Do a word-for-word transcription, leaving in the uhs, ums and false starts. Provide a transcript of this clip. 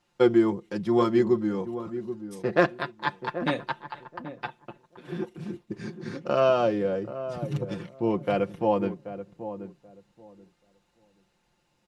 É meu, é de um amigo meu. De um amigo meu. Ai, ai. Ai, ai. Pô, cara, foda. Pô, cara, foda. Cara, foda.